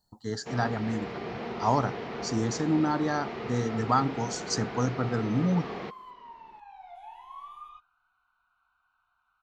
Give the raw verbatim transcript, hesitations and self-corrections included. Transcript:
que es el área médica. Ahora, si es en un área de, de bancos, se puede perder mucho